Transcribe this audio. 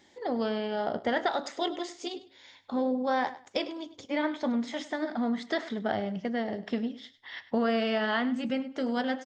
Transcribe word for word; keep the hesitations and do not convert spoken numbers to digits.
وتلاتة أطفال بُصّي، هو ابني الكبير عنده تمنتاشر سَنة، هو مش طفل بقى يعني كده كبير، وعندي بنت وولد